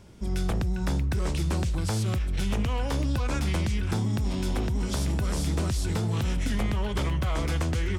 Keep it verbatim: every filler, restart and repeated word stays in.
Ooh, girl, you know what's up, and you know what I need. Ooh, say what, say what, say what. You know that I'm about it, baby.